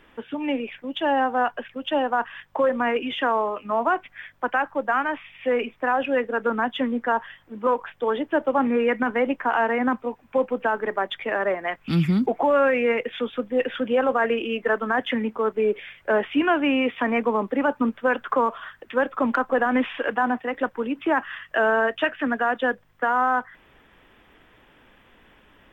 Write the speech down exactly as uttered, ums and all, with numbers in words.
sumnjivih slučajeva, slučajeva kojima je išao novac, pa tako danas se istražuje gradonačelnika zbog Stožica. To vam je jedna velika arena poput Zagrebačke arene, uh-huh. u kojoj je, su sudjelovali i gradonačelnikovi e, sinovi sa njegovom privatnom tvrtko, tvrtkom, kako je danas, danas rekla policija. E, čak se nagađa da